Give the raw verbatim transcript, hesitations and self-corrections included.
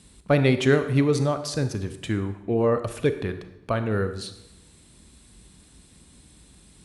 By nature, he was not sensitive to or afflicted by nerves.